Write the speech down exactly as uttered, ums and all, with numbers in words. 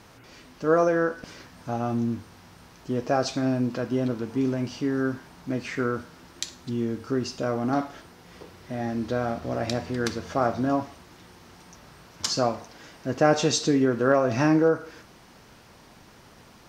earlier. Um, the attachment at the end of the B-link here, make sure you grease that one up. And uh, what I have here is a five mil. So it attaches to your Dorelli hanger.